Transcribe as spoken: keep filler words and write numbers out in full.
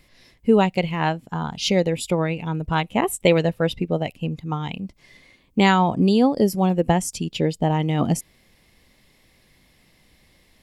who I could have uh, share their story on the podcast. They were the first people that came to mind. Now, Neil is one of the best teachers that I know.